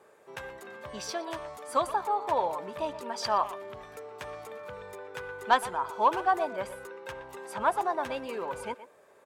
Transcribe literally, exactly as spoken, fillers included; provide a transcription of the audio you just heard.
一緒に操作方法を見ていきましょう。まずはホーム画面です。さまざまなメニューを選択